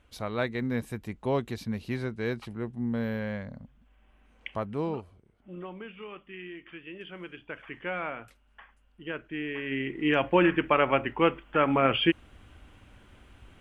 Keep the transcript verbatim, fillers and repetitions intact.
Σαλάκια είναι θετικό και συνεχίζεται έτσι, βλέπουμε παντού. Νομίζω ότι ξεκινήσαμε διστακτικά γιατί η απόλυτη παραβατικότητα μας